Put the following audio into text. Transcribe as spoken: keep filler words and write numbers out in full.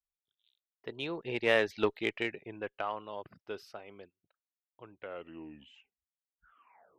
The new area is located in the town of The Simon, Ontario's.